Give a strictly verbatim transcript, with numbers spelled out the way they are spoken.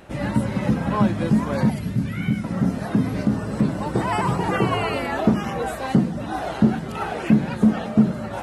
Probably this way.